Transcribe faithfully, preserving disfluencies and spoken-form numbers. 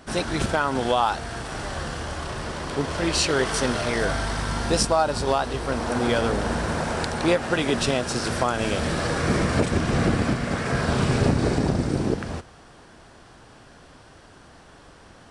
I think we found the lot. We're pretty sure it's in here. This lot is a lot different than the other one. We have pretty good chances of finding it.